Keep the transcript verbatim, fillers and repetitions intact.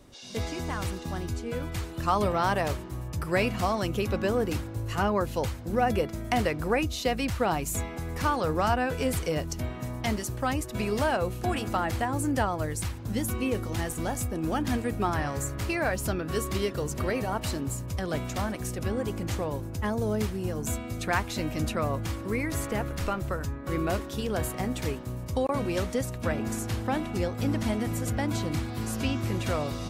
The two thousand twenty-two Colorado. Great hauling capability, powerful, rugged, and a great Chevy price. Colorado is it, and is priced below forty-five thousand dollars. This vehicle has less than one hundred miles. Here are some of this vehicle's great options: electronic stability control, alloy wheels, traction control, rear step bumper, remote keyless entry, four-wheel disc brakes, front wheel independent suspension, speed control,